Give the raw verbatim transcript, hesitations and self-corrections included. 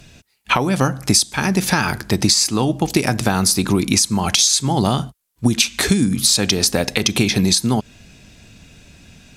However, despite the fact that the slope of the advanced degree is much smaller, which could suggest that education is not